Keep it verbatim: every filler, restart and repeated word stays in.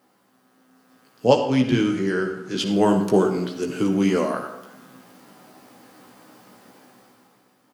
What we do here is more important than who we are.